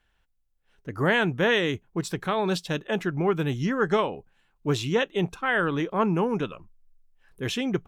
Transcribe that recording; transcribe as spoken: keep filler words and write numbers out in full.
The Grand Bay, which the colonists had entered more than a year ago, was yet entirely unknown to them. There seemed to